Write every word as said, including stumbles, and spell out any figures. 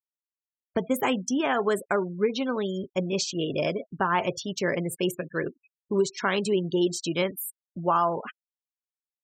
But this idea was originally initiated by a teacher in this Facebook group who was trying to engage students while